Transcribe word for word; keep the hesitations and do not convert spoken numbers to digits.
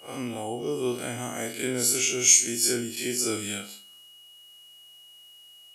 Am Auge wird eine eidgenössische Spezialität serviert.